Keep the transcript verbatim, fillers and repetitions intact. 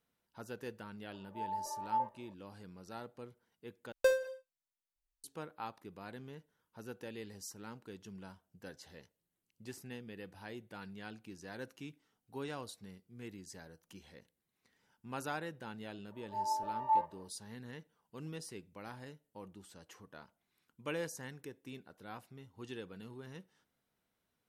حضرت دانیال نبی علیہ السلام کی لوح مزار پر ایک اس پر آپ کے بارے میں حضرت علی علیہ السلام کا جملہ درج ہے: جس نے میرے بھائی دانیال کی زیارت کی گویا اس نے میری زیارت کی ہے۔ مزار دانیال نبی علیہ السلام کے دو صحن ہیں، ان میں سے ایک بڑا ہے اور دوسرا چھوٹا۔ بڑے صحن کے تین اطراف میں حجرے بنے ہوئے ہیں،